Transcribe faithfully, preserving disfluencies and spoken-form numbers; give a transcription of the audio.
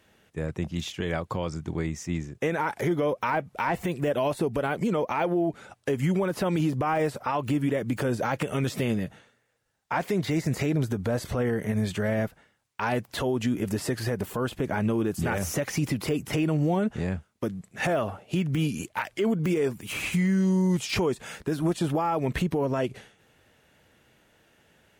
Yeah, I think he straight out calls it the way he sees it. And I, here you go. I, I think that also, but I, you know, I will, if you want to tell me he's biased, I'll give you that because I can understand it. I think Jason Tatum's the best player in his draft. I told you if the Sixers had the first pick, I know that it's yeah. not sexy to take Tatum one. Yeah. But hell, he'd be, it would be a huge choice. This, which is why when people are like,